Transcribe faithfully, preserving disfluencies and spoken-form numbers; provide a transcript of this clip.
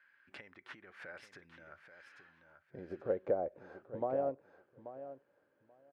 came to Keto Fest, and uh, he's a great guy. Mayank, Mayank.